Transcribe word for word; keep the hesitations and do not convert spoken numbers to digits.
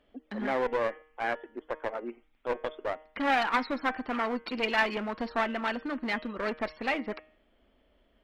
እና ወደ ሀያ ስድስት አካባቢ ሰው ተወስዷል። ከአሶሳ ከተማ ውጪ ሌላ የሞተ ሰው አለ ማለት ነው? ምክንያቱም ሮይተርስ ላይ